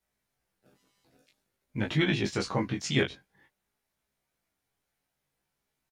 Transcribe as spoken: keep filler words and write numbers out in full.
Natürlich ist das kompliziert.